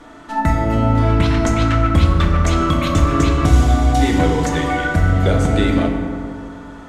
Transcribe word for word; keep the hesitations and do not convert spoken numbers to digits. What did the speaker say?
GEMA-Los punkt de, das GEMA.